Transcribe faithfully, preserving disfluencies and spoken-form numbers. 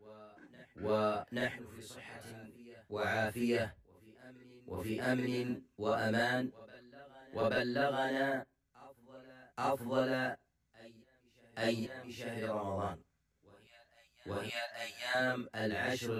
ونحن في صحة وعافية وفي أمن وأمان، وبلغنا أفضل أيام شهر رمضان، وهي الأيام العشر